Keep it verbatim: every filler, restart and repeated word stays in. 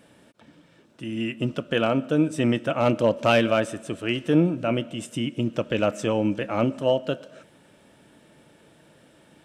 Die Interpellanten sind mit der Antwort teilweise zufrieden. Damit ist die Interpellation beantwortet.